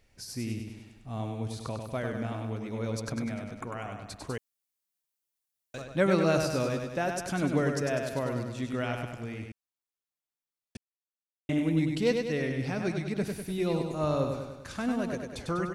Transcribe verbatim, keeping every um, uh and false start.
see, um, which is called Fire Mountain, where the oil is coming out of the ground. It's crazy. But nevertheless, though, it, that's kind of where it's at as far as geographically. And when you get there, you have a, you get a feel of kind of like a Turkey